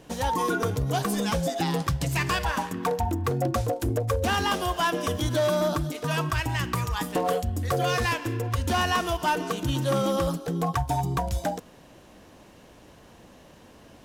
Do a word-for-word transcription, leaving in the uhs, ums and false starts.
Yala mo bam divido, ito panna ke wato, ito la, ito la mo bam divido.